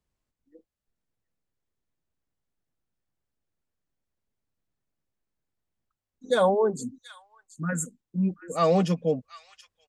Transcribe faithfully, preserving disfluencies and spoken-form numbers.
E aonde? Mas hum, aonde eu compro?